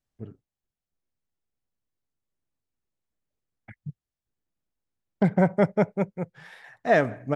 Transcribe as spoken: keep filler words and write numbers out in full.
Por- É,